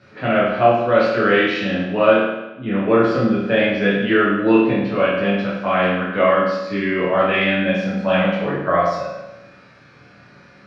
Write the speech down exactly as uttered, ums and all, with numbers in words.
kind of health restoration, what you know, what are some of the things that you're looking to identify in regards to, are they in this inflammatory process?